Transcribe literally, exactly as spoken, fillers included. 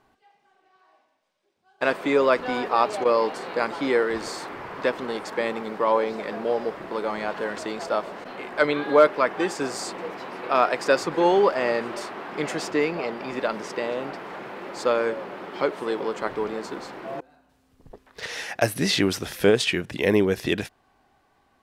And I feel like the arts world down here is definitely expanding and growing, and more and more people are going out there and seeing stuff. I mean, work like this is uh, accessible and interesting and easy to understand, so hopefully it will attract audiences. As this year was the first year of the Anywhere Theatre